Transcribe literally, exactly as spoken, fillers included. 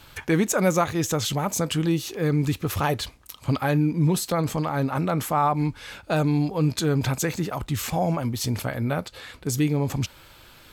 Der Witz an der Sache ist, dass Schwarz natürlich ähm, dich befreit. Von allen Mustern, von allen anderen Farben ähm, und ähm, tatsächlich auch die Form ein bisschen verändert. Deswegen, wenn man vom